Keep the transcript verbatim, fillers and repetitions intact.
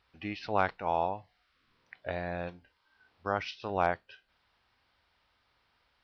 deselect all, and brush select